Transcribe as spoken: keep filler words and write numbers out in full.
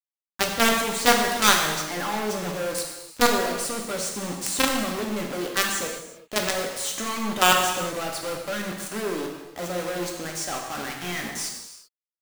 I fell through several times and always in the holes full of sulfur steam so malignantly acid that my strong dogskin gloves were burned through as I raised myself on my hands.